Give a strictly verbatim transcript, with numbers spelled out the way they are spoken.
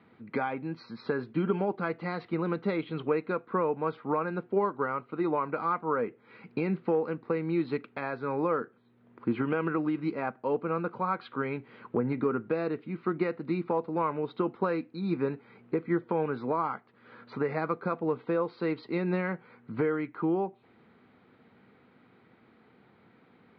guidance says, due to multitasking limitations, Wake Up Pro must run in the foreground for the alarm to operate in full and play music as an alert. Please remember to leave the app open on the clock screen when you go to bed. If you forget, the default alarm will still play even if your phone is locked. So they have a couple of fail-safes in there. Very cool.